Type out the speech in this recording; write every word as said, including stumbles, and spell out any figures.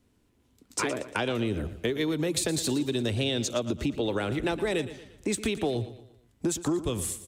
I, I don't either. It, it would make sense to leave it in the hands of the people around here. Now, granted, these people, this group of